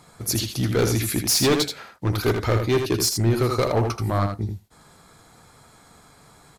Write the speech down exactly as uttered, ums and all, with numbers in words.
hat sich diversifiziert und repariert jetzt mehrere Automarken.